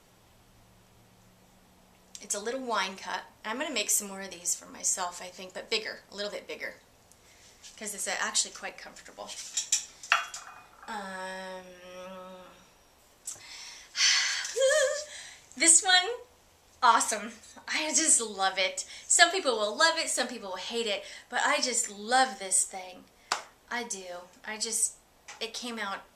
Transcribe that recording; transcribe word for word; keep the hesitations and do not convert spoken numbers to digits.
It's a little wine cut. I'm going to make some more of these for myself, I think, but bigger, a little bit bigger, because it's actually quite comfortable. Um, this one, awesome. I just love it. Some people will love it, some people will hate it, but I just love this thing. I do. I just, it came out